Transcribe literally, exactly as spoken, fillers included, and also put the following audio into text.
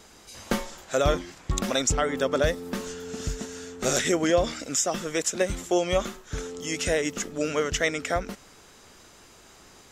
Hello, my name's Harry Double A. Uh, here we are in the south of Italy, Formia, U K warm weather training camp.